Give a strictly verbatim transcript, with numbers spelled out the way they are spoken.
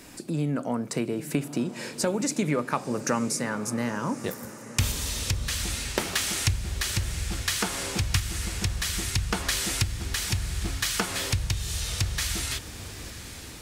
in on T D fifty. So we'll just give you a couple of drum sounds now. Yep.